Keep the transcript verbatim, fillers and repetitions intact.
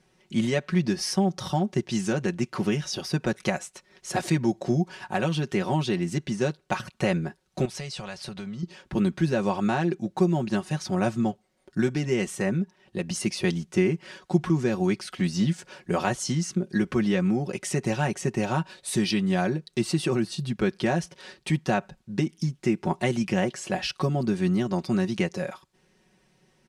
Il y a plus de cent trente épisodes à découvrir sur ce podcast. Ça fait beaucoup, alors je t'ai rangé les épisodes par thème. Conseils sur la sodomie pour ne plus avoir mal ou comment bien faire son lavement. Le B D S M, la bisexualité, couple ouvert ou exclusif, le racisme, le polyamour, et cetera et cetera. C'est génial et c'est sur le site du podcast. Tu tapes bit point ly slash comment devenir dans ton navigateur.